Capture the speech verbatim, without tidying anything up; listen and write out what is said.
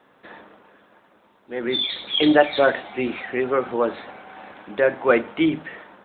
Maybe in that part the river was dug quite deep.